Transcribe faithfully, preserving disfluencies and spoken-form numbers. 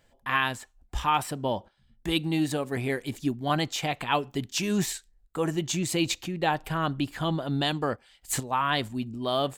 as possible. Big news over here. If you want to check out The Juice, go to the juice h q dot com, become a member. It's live. We'd love